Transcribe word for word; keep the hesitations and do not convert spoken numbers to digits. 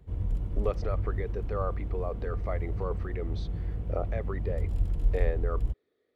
let's not forget that there are people out there fighting for our freedoms uh, every day, and there are